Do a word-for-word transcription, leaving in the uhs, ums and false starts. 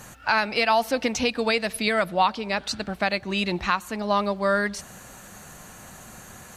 Um, it also can take away the fear of walking up to the prophetic lead and passing along a word.